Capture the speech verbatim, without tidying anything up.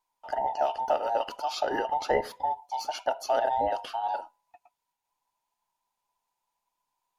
Eine charakteristische Eigenschaften, die sie speziell im Mut finden.